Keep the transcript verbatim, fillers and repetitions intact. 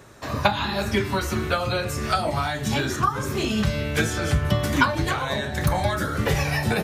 Asking for some donuts. Oh, I just. And coffee. This is the guy at the corner.